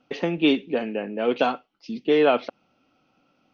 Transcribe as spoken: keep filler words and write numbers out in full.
清潔人人有責，自己垃圾